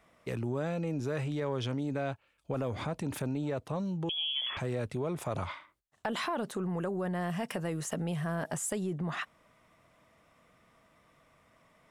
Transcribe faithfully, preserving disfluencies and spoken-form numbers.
ألوان زاهية وجميلة ولوحات فنية تنبض بالحياة والفرح. الحارة الملونة هكذا يسميها السيد محمد